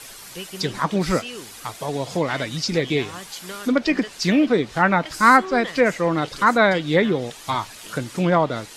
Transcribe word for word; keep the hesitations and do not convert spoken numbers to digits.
警察故事啊，包括后来的一系列电影。那么这个警匪片呢，它在这时候呢，它的也有啊很重要的